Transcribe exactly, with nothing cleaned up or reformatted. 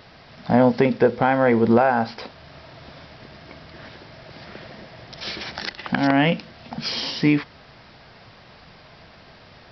I don't think the primary would last. Alright, let's see if